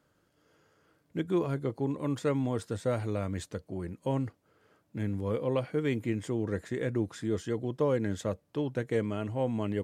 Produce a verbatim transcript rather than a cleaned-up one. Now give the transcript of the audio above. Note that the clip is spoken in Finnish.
Nykyaika kun on semmoista sähläämistä kuin on, niin voi olla hyvinkin suureksi eduksi, jos joku toinen sattuu tekemään homman,